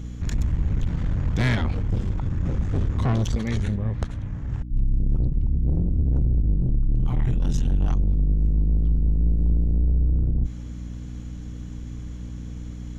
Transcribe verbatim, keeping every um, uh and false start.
Damn. Car looks amazing, bro. Alright, let's head out.